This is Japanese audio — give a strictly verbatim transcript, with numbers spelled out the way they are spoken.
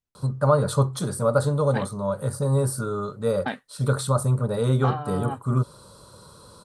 たまにはしょっちゅうですね。私のところにはい。もその エスエヌエス ではい。集客しませんかみたいな営業ってよくあ来る。